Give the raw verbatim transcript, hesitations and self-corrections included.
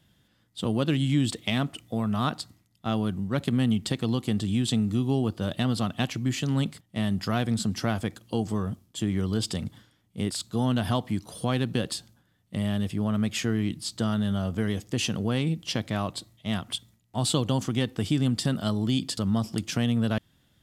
So whether you used Amped or not, I would recommend you take a look into using Google with the Amazon attribution link and driving some traffic over to your listing. It's going to help you quite a bit. And if you want to make sure it's done in a very efficient way, check out Amped. Also, don't forget the Helium ten Elite, the monthly training that I